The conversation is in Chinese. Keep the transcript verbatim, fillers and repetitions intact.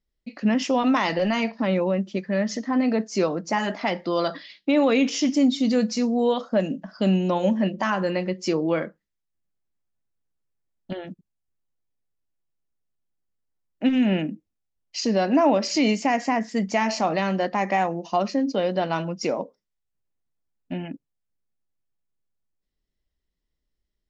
可能是我买的那一款有问题，可能是它那个酒加的太多了，因为我一吃进去就几乎很很浓很大的那个酒味儿。嗯嗯，是的，那我试一下，下次加少量的，大概五毫升左右的朗姆酒。嗯